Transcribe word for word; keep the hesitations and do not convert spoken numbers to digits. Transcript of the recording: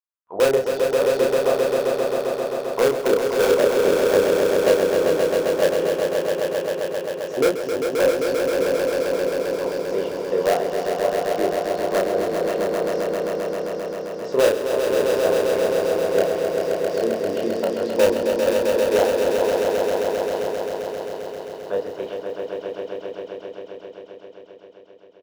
Meditation.